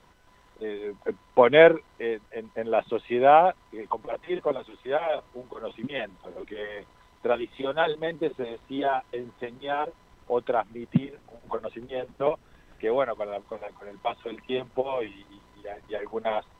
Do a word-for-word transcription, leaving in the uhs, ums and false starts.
eh, poner en, en, en la sociedad, eh, compartir con la sociedad un conocimiento, lo que tradicionalmente se decía enseñar o transmitir un conocimiento, que bueno, con, la, con, la, con el paso del tiempo y, y, y algunas